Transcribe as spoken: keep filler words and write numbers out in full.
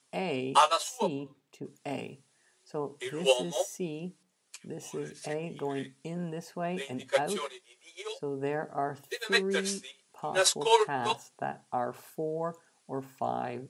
A, C to A. So this is C, this is A going in this way and out. So there are three possible paths that are four or five